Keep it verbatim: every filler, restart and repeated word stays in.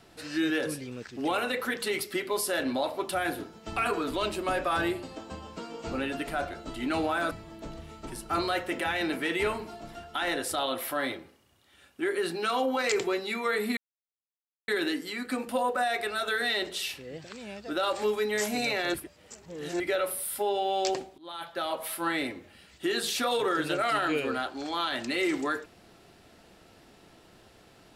To do this. One of the critiques people said multiple times, I was lunging my body when I did the copter. Do you know why? Because unlike the guy in the video, I had a solid frame. There is no way when you are here that you can pull back another inch without moving your hand. You got a full locked out frame. His shoulders and arms were not in line. They worked.